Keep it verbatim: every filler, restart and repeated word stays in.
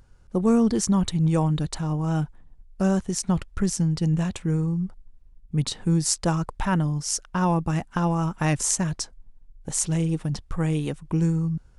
The world is not in yonder tower, earth is not prisoned in that room, mid whose dark panels hour by hour I have sat, the slave and prey of gloom.